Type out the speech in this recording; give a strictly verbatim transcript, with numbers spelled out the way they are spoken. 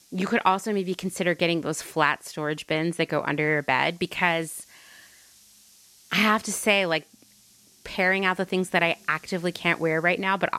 you could also maybe consider getting those flat storage bins that go under your bed, because I have to say, like, pairing out the things that I actively can't wear right now, but